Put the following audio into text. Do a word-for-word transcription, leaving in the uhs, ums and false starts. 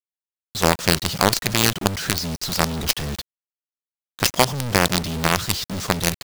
sorgfältig ausgewählt und für Sie zusammengestellt. Gesprochen werden die Nachrichten von der